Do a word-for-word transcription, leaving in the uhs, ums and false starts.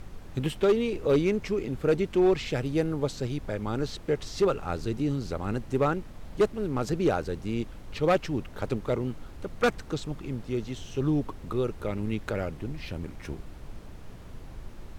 ہندوستٲنی ٲییٖن چھُ انفرٲدی طور شہرین و صحیح پیمانس پٮ۪ٹھ سِول آزٲدی ہٕنٛز ضمانت دِوان، یَتھ منٛز مذہبی آزٲدی، چھُوا چھوٗت ختم کرُن تہٕ پرٛٮ۪تھ قٕسمُک امتیٲزی سلوٗک غٲر قونوٗنی قرار دِیُن شٲمِل چھُ۔